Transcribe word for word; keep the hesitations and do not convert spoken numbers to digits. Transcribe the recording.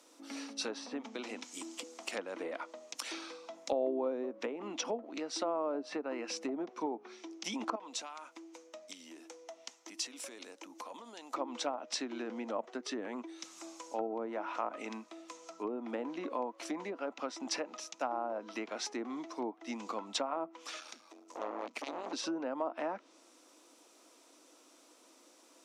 så jeg simpelthen ikke kan lade være. Og øh, vanen tro, ja, så sætter jeg stemme på din kommentar i øh, det tilfælde, at du er kommet med en kommentar til øh, min opdatering. Og øh, jeg har en både mandlig og kvindelig repræsentant, der lægger stemme på dine kommentarer. Og kvinden ved siden af mig er